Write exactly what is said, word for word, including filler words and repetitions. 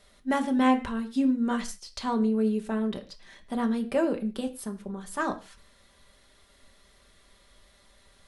Mother Magpie, you must tell me where you found it, that I may go and get some for myself."